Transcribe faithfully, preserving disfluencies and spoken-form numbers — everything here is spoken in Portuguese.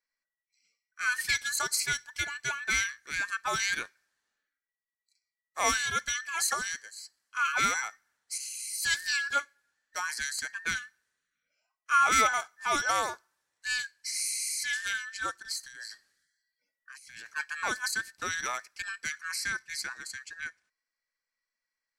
Eu fico insatisfeito porque não entender. Veja, Paulina. Paulina tem duas saídas. A uma, ser vinda da agência também. A uma, olhar e se vende a tristeza. Assim, quanto mais você fica ligado que não tem crescer, que se é ressentimento.